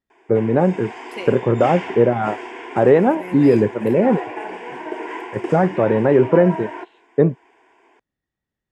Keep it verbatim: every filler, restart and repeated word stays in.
predominantes. ¿Te Sí, recordás? Era Arena y Arena el y F M L N. Frente. Exacto, Arena y el Frente. En-